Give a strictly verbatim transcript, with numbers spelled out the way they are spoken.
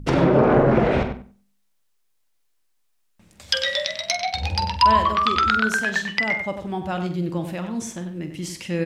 Voilà, donc il ne s'agit pas à proprement parler d'une conférence, hein, mais puisque